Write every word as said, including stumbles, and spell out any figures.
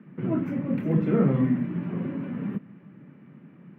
করছে করছে না